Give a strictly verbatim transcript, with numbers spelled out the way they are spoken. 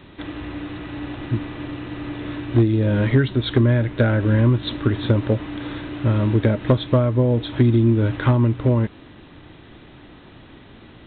The uh, here's the schematic diagram. It's pretty simple. Um, we got plus five volts feeding the common point